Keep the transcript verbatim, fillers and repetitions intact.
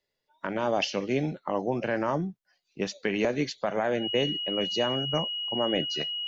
Anava assolint algun renom i els periòdics parlaven d'ell elogiant-lo com a metge.